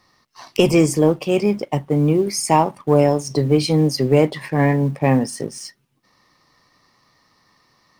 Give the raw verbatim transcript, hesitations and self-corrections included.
It is located at the New South Wales Division's Redfern premises.